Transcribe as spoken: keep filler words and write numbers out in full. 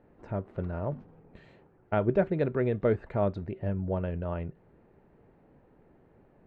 tab for now. Uh, we're definitely going to bring in both cards of the M one oh nine